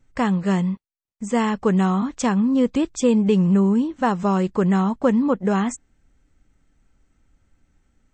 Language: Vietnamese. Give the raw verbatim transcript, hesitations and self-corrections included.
càng gần. Da của nó trắng như tuyết trên đỉnh núi và vòi của nó quấn một đóa